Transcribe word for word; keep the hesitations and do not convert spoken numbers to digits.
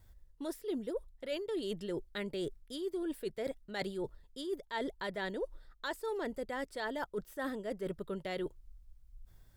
ముస్లింలు రెండు ఈద్లు అంటే ఈద్ ఉల్ ఫితర్ మరియు ఈద్ అల్ అధాను అసోమ్ అంతటా చాలా ఉత్సాహంగా జరుపుకుంటారు.